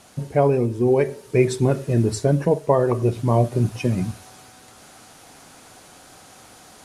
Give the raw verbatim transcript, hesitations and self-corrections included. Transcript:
Paleozoic basement in the central part of this mountain chain.